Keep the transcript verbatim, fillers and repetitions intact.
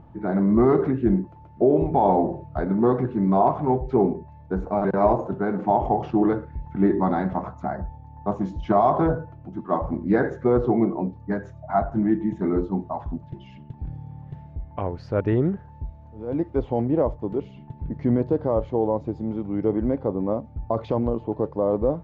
mit einem möglichen Umbau, einer möglichen Nachnutzung des Areals der Berner Fachhochschule verliert man einfach Zeit. Das ist schade und wir brauchen jetzt Lösungen und jetzt hätten wir diese Lösung auf dem Tisch. Außerdem özellikle son bir haftadır hükümete karşı olan sesimizi duyurabilmek adına akşamları sokaklarda